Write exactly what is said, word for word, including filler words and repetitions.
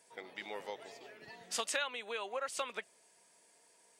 and be more vocal. So tell me, Will, what are some of the